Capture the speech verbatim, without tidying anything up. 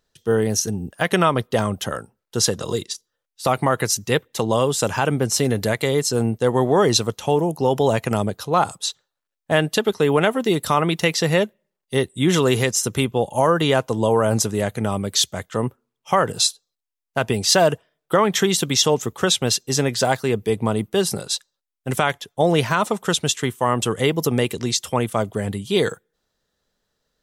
experienced an economic downturn, to say the least. Stock markets dipped to lows that hadn't been seen in decades, and there were worries of a total global economic collapse. And typically, whenever the economy takes a hit, it usually hits the people already at the lower ends of the economic spectrum hardest. That being said, growing trees to be sold for Christmas isn't exactly a big money business. In fact, only half of Christmas tree farms are able to make at least twenty-five grand a year.